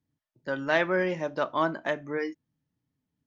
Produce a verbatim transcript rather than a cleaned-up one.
The library have their own abbreviation.